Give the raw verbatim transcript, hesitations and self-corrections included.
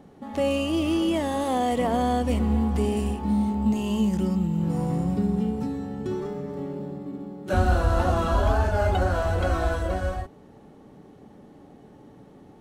പെയ്യാരാവെന്തേ നീറുന്നു